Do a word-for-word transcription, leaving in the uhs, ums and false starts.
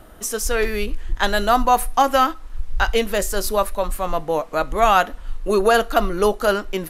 Mister Soweri, and a number of other uh, investors who have come from abroad, we welcome local investors.